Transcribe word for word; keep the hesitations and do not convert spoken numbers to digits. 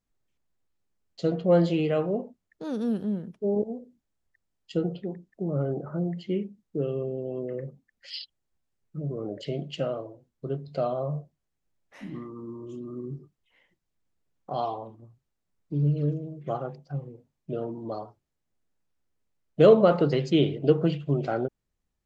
전통 한식이라고? 응, 응, 응. 어, 전통 한- 한식? 어, 이거는 진짜 어렵다. 음, 아, 음, 마라탕, 매운맛. 매운맛도 되지? 넣고 싶으면 다 넣어.